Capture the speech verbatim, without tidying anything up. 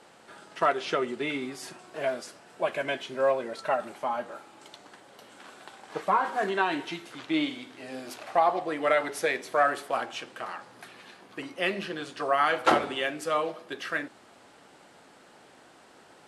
try to show you these as, like I mentioned earlier, as carbon fiber. The five ninety-nine G T B is probably what I would say it's Ferrari's flagship car. The engine is derived out of the Enzo. The trans